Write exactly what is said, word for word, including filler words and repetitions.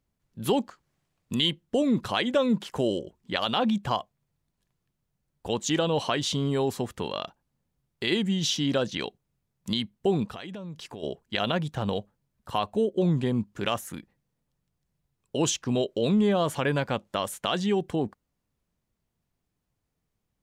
続日本怪談機構柳田。こちらの配信用ソフトは エービーシー ラジオ日本怪談機構柳田の過去音源プラス惜しくもオンエアされなかったスタジオトーク